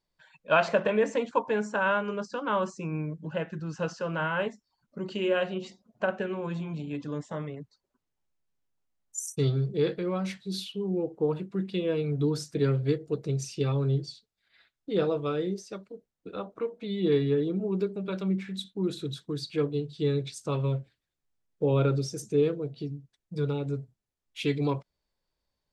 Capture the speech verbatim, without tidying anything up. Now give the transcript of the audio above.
Eu acho que até mesmo se a gente for pensar no nacional, assim, o rap dos Racionais, pro que a gente tá tendo hoje em dia de lançamento. Sim, eu, eu acho que isso ocorre porque a indústria vê potencial nisso e ela vai se apro- apropria, e aí muda completamente o discurso. O discurso de alguém que antes estava fora do sistema, que do nada chega uma